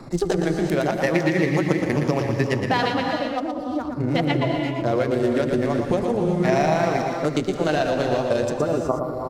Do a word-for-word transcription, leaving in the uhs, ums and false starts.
Ils sont tellement plus que la terre. Oui, déjà, moi, je connais longtemps, moi, je suis deuxième. Bah, ouais, moi, je connais longtemps aussi. Ah ouais, mais il y a une gueule, il y a du poisson. Ah oui. Ok, qu'est-ce qu'on a là? Alors, on va voir. C'est quoi là, le train?